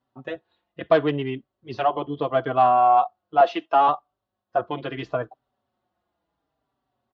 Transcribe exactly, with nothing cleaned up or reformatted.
e poi quindi mi, mi sono goduto proprio la, la città dal punto di vista del